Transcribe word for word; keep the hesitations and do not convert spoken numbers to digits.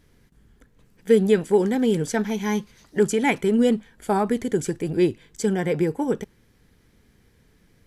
Về nhiệm vụ năm hai nghìn không trăm hai mươi hai, đồng chí Lại Thế Nguyên, Phó Bí thư Thường trực Tỉnh ủy, Trưởng đoàn đại biểu Quốc hội